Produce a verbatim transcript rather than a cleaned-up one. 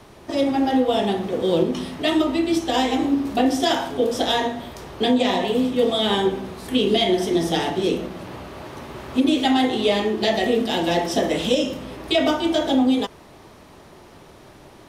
Tayo naman maliwanag doon na magbibista ang bansa kung saan nangyari yung mga krimen na sinasabi. Hindi naman iyan dadalhin kaagad sa The Hague. Kaya bakit tatanungin